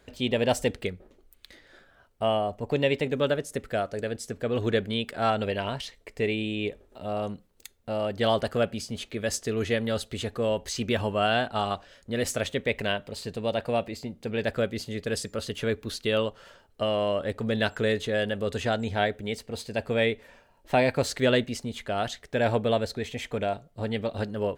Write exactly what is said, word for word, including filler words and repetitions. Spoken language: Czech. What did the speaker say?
Davida Stypky. Uh, pokud nevíte, kdo byl David Stypka, tak David Stypka byl hudebník a novinář, který uh, uh, dělal takové písničky ve stylu, že měl spíš jako příběhové a měli strašně pěkné. Prostě to byla taková písni, to byly takové písničky, které si prostě člověk pustil uh, jakoby na klid, že nebylo to žádný hype, nic, prostě takovej fakt jako skvělej písničkář, kterého byla ve skutečně škoda, hodně, hodně, nebo